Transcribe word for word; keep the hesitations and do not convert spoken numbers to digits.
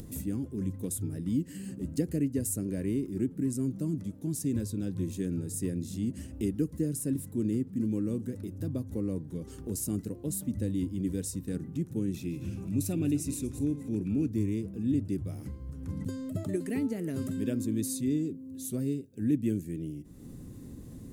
au Lycos Mali, Diakaridia Sangaré, représentant du Conseil national des jeunes C N J, et Dr Salif Kone, pneumologue et tabacologue au centre hospitalier universitaire du Point G. Moussa Malé Sissoko pour modérer les débats. Le grand dialogue. Mesdames et messieurs, soyez les bienvenus.